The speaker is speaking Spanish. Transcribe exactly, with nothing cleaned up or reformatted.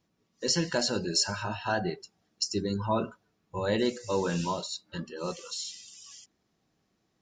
Es el caso de Zaha Hadid, Stephen Hawking o Erik Owen Moss, entre otros.